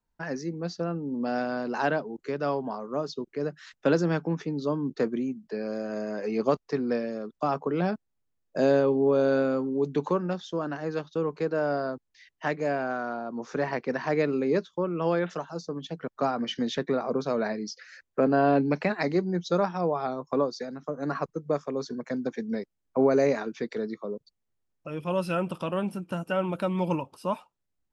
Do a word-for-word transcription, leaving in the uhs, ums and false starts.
عايزين مثلًا ما العرق وكده ومع الرأس وكده، فلازم هيكون في نظام تبريد آآ يغطي ال القاعة كلّها. آآ و والديكور نفسه أنا عايز أختاره كده حاجة مفرحة كده، حاجة اللي يدخل هو يفرح أصلًا من شكل القاعة مش من شكل العروسة أو العريس. فأنا المكان عاجبني بصراحة وع خلاص يعني ف أنا حطيت بقى خلاص المكان ده في دماغي، هو لايق على الفكرة دي خلاص. طيب خلاص، يعني انت قررت انت هتعمل مكان مغلق، صح؟